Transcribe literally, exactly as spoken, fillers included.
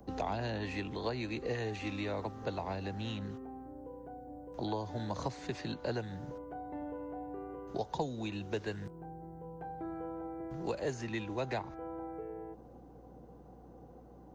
عاجل غير آجل يا رب العالمين. اللهم خفف الألم وقوي البدن وأزل الوجع